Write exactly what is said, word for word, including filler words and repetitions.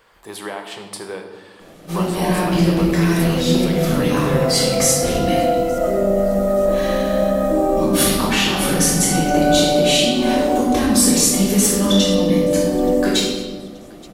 His reaction to the On fikoša fără să înțeleg de ce, deși puteam să-i strive să la orice moment.